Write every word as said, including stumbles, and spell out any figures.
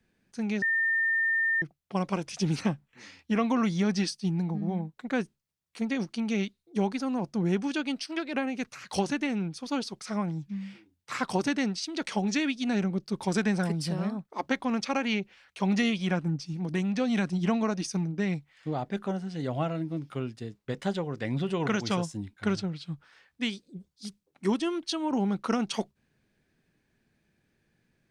승계 보나파르티즘이나 이런 걸로 이어질 수도 있는 거고 음. 그러니까 굉장히 웃긴 게 여기서는 어떤 외부적인 충격이라는 게 다 거세된 소설 속 상황이 음. 다 거세된 심지어 경제 위기나 이런 것도 거세된 상황이잖아요. 그쵸. 앞에 거는 차라리 경제 위기라든지 뭐 냉전이라든지 이런 거라도 있었는데 그 앞에 거는 사실 영화라는 건 그걸 이제 메타적으로 냉소적으로 그렇죠. 보고 있었으니까. 그렇죠, 그렇죠. 근데 이, 이, 요즘쯤으로 오면 그런 적